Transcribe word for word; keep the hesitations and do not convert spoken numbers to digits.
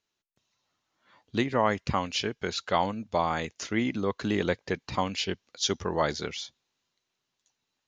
Leroy Township is governed by three locally elected Township Supervisors.